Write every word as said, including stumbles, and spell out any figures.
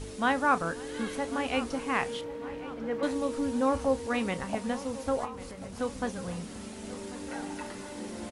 My Robert, who set my egg to hatch, in the bosom of whose Norfolk Raymond I have nestled so often and so pleasantly.